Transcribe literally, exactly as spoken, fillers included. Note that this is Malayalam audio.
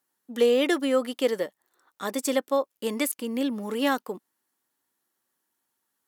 ബ്ലേഡ് ഉപയോഗിക്കരുത്. അത് ചിലപ്പോ എൻറെ സ്കിന്നിൽ മുറിയാക്കും.